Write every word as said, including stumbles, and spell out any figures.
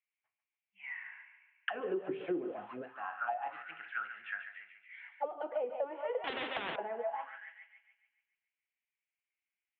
Yeah. I don't know for sure what to do with that, but I, I just think it's really interesting. Um, okay, so I had a and I was